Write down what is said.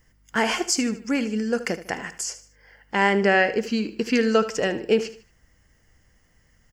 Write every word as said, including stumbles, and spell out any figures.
I had to really look at that. And uh, if you if you looked and if